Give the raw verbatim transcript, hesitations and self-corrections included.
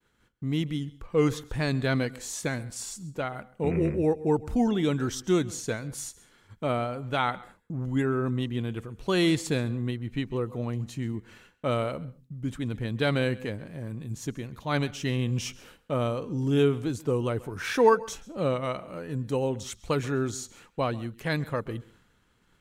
maybe post-pandemic sense that, or, mm. or, or poorly understood sense uh, that we're maybe in a different place and maybe people are going to, uh, between the pandemic and, and incipient climate change, uh, live as though life were short, uh, indulge pleasures while you can, carpe